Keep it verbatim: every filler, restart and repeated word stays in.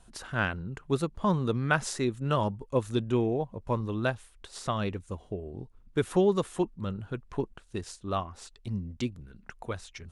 Its hand was upon the massive knob of the door upon the left side of the hall, before the footman had put this last indignant question.